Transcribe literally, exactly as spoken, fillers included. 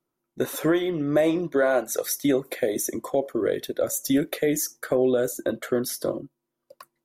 The three main brands of Steelcase Incorporated are Steelcase, Coalesse, and Turnstone.